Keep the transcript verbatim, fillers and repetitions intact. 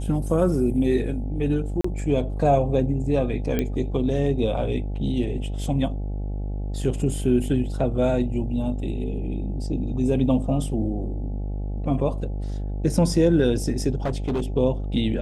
tu es en phase, mais, mais le foot, tu as qu'à organiser avec, avec tes collègues avec qui euh, tu te sens bien. Surtout ceux, ceux du travail ou bien tes, c'est des amis d'enfance ou peu importe. L'essentiel, euh, c'est c'est de pratiquer le sport qui